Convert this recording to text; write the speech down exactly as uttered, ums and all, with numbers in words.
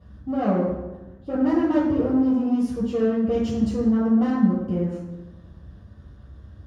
No, your manner might be only the use which your engagement to another man would give.